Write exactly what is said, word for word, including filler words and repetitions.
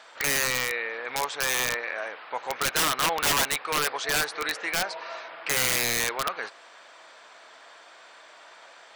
que hemos eh, pues completado, ¿no?, un abanico de posibilidades turísticas que, bueno, que